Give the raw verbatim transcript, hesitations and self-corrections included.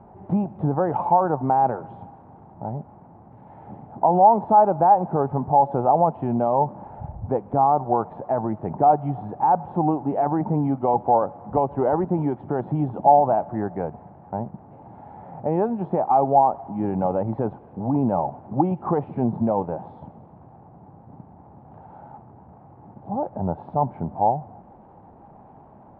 deep to the very heart of matters, right? Alongside of that encouragement, Paul says, I want you to know that God works everything. God uses absolutely everything you go for, go through, everything you experience. He uses all that for your good, right? And he doesn't just say, I want you to know that. He says, we know. We Christians know this. What an assumption, Paul.